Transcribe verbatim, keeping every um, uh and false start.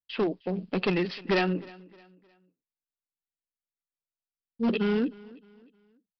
Suco, aqueles grandes. Uhum.